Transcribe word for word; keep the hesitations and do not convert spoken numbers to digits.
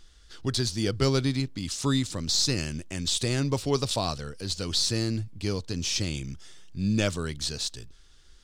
which is the ability to be free from sin and stand before the Father as though sin, guilt, and shame never existed.